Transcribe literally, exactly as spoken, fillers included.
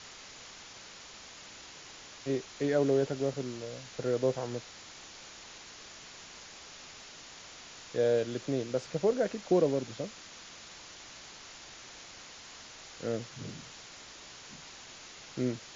ايه ايه اولوياتك بقى في ال- في الرياضات عامه؟ يا الاثنين، بس كفرجه اكيد كوره برضو صح؟ اه. امم